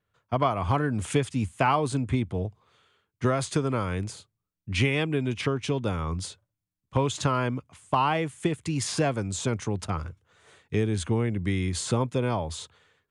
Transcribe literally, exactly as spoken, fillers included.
How about one hundred fifty thousand people dressed to the nines, jammed into Churchill Downs, post time five fifty-seven Central Time. It is going to be something else.